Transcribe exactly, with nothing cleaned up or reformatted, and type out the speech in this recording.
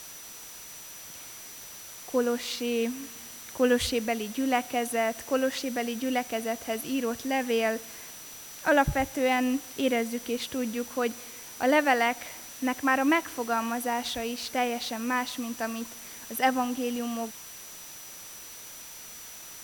Kolossé, kolossébeli gyülekezet, kolossébeli gyülekezethez írott levél. Alapvetően érezzük és tudjuk, hogy a leveleknek már a megfogalmazása is teljesen más, mint amit az evangéliumok